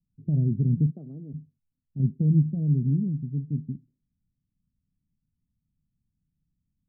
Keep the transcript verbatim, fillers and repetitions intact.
para diferentes tamaños. Hay ponis para los niños, entonces el que